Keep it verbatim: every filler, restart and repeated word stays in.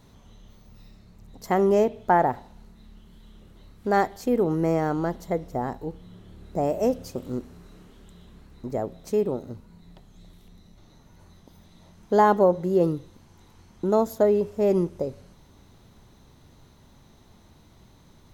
Changué para nachi rumeama chaya'u te'e chi'in yauchi ru'un. Lavo bien, no soy gente